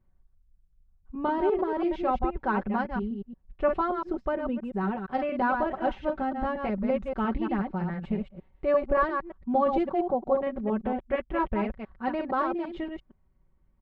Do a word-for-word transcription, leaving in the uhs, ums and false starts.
મારે મારી શોપિંગ કાર્ટમાંથી ટ્રૂફાર્મ સુપર મિક્સ દાળ અને ડાબર અશ્વગંધા ટેબ્લેટ્સ કાઢી નાખવાના છે. તે ઉપરાંત મોજેકો કોકોનટ વોટર ટેટ્રાપેક અને બાય નેચર